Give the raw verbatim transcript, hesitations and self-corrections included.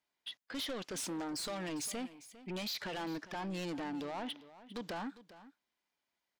Kış ortasından sonra ise güneş karanlıktan yeniden doğar. Bu da